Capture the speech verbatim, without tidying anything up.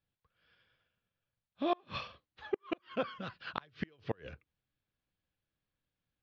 Oh. I feel for you.